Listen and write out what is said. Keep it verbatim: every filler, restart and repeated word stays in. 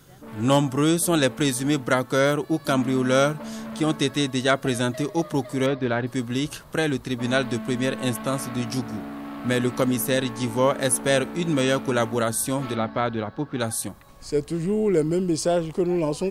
Nombreux sont les présumés braqueurs ou cambrioleurs qui ont été déjà présentés au procureur de la République près le tribunal de première instance de Djougou. Mais le commissaire Djivor espère une meilleure collaboration de la part de la population. C'est toujours les mêmes messages que nous lançons